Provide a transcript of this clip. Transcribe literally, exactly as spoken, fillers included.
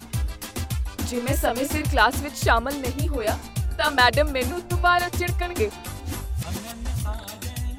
ਜੇ ਮੈਂ ਸਮੇਂ ਸਿਰ ਕਲਾਸ ਵਿੱਚ ਸ਼ਾਮਲ ਨਹੀਂ ਹੋਇਆ ਤਾਂ ਮੈਡਮ ਮੈਨੂੰ ਦੁਬਾਰਾ ਝਿੜਕਣਗੇ।